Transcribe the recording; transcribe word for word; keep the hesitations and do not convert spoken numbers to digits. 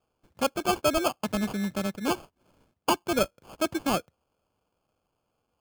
ポッドキャストでもお楽しみいただけます。Apple、Spotify、